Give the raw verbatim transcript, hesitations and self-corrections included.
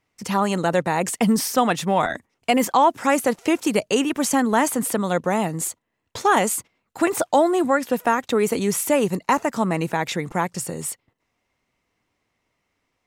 Italian leather bags, and so much more. And is all priced at fifty to eighty percent less than similar brands. Plus, Quince only works with factories that use safe and ethical manufacturing practices.